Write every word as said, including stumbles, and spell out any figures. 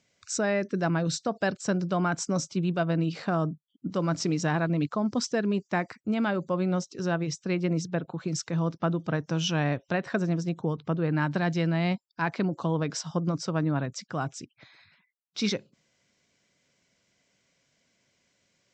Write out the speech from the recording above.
teda majú sto percent domácností vybavených domácimi záhradnými kompostérmi, tak nemajú povinnosť zaviesť triedený zber kuchynského odpadu, pretože predchádzanie vzniku odpadu je nadradené akémukoľvek zhodnocovaniu a recyklácii. Čiže